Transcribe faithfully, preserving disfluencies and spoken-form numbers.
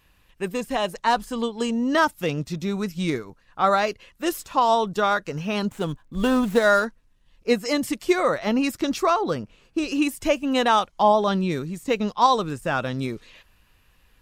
that this has absolutely nothing to do with you, all right? This tall, dark, and handsome loser is insecure, and he's controlling. He, he's taking it out all on you. He's taking all of this out on you.